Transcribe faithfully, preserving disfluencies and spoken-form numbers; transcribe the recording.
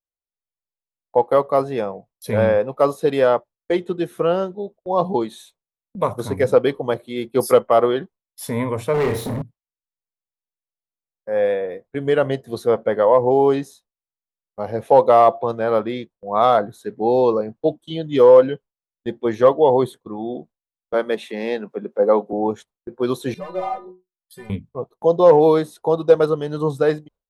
qualquer ocasião. Sim. É, no caso seria peito de frango com arroz. Bacana. Você quer saber como é que, que eu preparo ele? Sim, gostaria, sim. É, primeiramente você vai pegar o arroz, vai refogar a panela ali com alho, cebola e um pouquinho de óleo. Depois joga o arroz cru, vai mexendo para ele pegar o gosto. Depois você joga a água. Sim. Pronto. Quando o arroz, quando der mais ou menos uns dez minutos,